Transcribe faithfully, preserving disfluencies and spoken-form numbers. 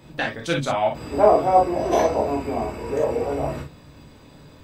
逮个正着。你看老师要听是开口上去吗？没有，没看到。